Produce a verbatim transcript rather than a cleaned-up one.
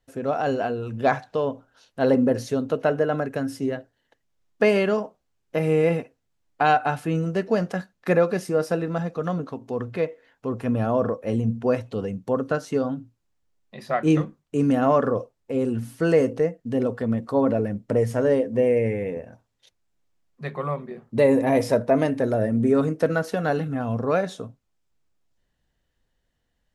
refiero al, al gasto, a la inversión total de la mercancía, pero eh, a, a fin de cuentas creo que sí va a salir más económico. ¿Por qué? Porque me ahorro el impuesto de importación y, Exacto. y me ahorro el flete de lo que me cobra la empresa de, de, De Colombia. de- ah, exactamente, la de envíos internacionales, me ahorro eso.